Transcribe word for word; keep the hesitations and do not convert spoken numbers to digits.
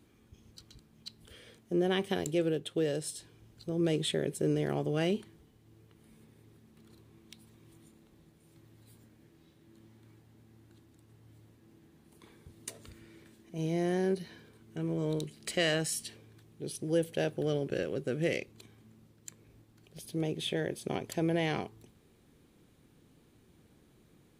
And then I kind of give it a twist. We'll make sure it's in there all the way. And I'm a little test, just lift up a little bit with the pick, just to make sure it's not coming out.